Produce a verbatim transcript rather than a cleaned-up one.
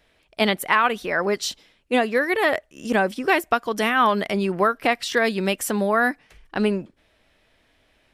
and it's out of here, which, you know, you're going to, you know, if you guys buckle down and you work extra, you make some more, I mean,